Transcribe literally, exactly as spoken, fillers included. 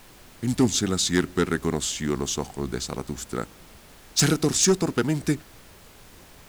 Entonces la sierpe reconoció los ojos de Zaratustra, se retorció torpemente